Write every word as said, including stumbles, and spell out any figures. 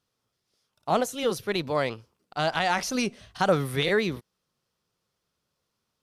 Honestly, it was pretty boring. Uh, I actually had a very